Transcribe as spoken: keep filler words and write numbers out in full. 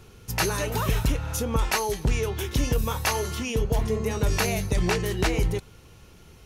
Like hip to my own wheel, king of my own heel, walking down a path that would have led to